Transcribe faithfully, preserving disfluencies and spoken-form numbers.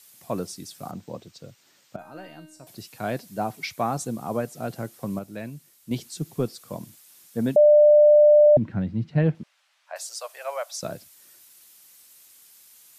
Policies verantwortete. Bei aller Ernsthaftigkeit darf Spaß im Arbeitsalltag von Madeleine nicht zu kurz kommen. Wer mit dem kann ich nicht helfen, heißt es auf ihrer Website.